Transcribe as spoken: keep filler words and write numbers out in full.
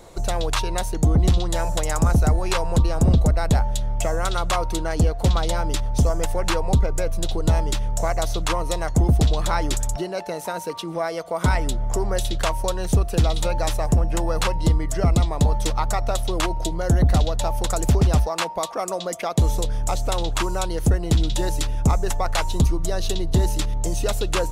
Time we chain as a brony munyam when Yamasa, where your modi and Monko Dada. Try run about to na ye come Miami. So me for the mope bet Nikonami. Quada so bronze and a crew from Ohio. Janet and Sunset Chihuahua Ohio. Crew Mexica phone and so Las Vegas. I want you where Hodi me draw na moto. Akata for Woku America, water for California for no pakra no mechato. So Ashton Kunani a friend in New Jersey. Abis Pakachin to be Shani Jersey. In Siasa